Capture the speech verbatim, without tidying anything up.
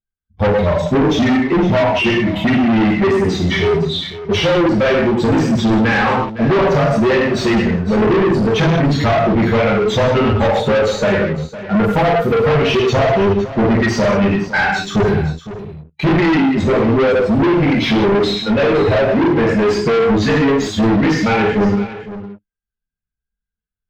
podcast, brought to you in partnership with Q B E Business Insurance. The show is available to listen to now and right up to the end of the season, so the winners of the Champions Cup will be crowned at Tottenham Hotspur Stadium, and the fight for the Premiership title will be decided at Twickenham. Q B E is one of the world's leading insurers, and they will help your business build resilience through risk management